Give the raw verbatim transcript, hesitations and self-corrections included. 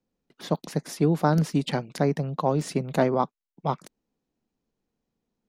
熟食小販市場制訂改善計劃或